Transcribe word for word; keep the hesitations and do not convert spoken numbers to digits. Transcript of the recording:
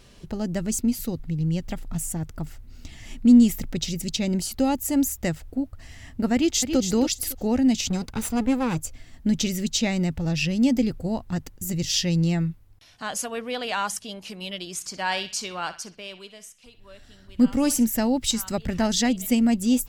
вполне до восьмисот миллиметров осадков. Министр по чрезвычайным ситуациям Стив Кук говорит, что дождь скоро начнет ослабевать, но чрезвычайное положение далеко от завершения. Мы просим сообщество продолжать взаимодействовать